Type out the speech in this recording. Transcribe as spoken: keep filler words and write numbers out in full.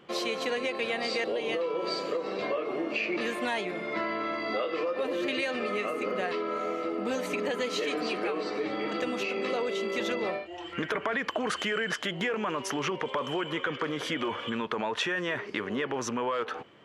Человека я, наверное, не знаю. Он жалел меня всегда. Был всегда защитником, потому что было очень тяжело. Митрополит Курский и Рыльский Герман отслужил по подводникам панихиду. Минута молчания, и в небо взмывают